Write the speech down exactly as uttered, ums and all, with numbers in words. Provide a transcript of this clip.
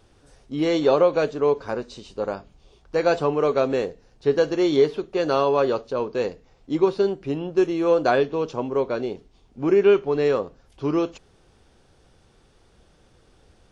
이에 여러 가지로 가르치시더라. 때가 저물어가매 제자들이 예수께 나와 여짜오되 이곳은 빈들이요 날도 저물어가니 무리를 보내어 두루